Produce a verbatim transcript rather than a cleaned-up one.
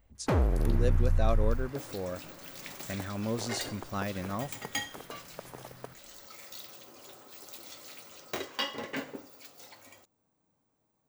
who lived without order before, and how Moses complied in all.